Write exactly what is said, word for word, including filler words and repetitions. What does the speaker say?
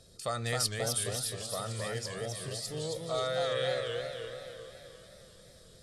Това не е спонсорство, това не е спонсорство, а е...